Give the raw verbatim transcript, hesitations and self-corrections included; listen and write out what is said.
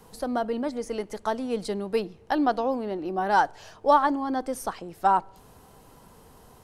يسمى بالمجلس الانتقالي الجنوبي المدعوم من الإمارات. وعنونت الصحيفة: